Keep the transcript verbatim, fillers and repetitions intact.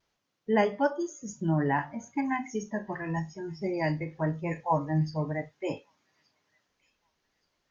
La hipótesis nula es que no exista correlación serial de cualquier orden sobre "P".